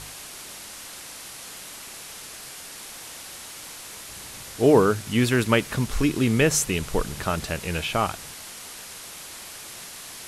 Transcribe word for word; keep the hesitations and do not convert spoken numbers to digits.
Or users might completely miss the important content in a shot.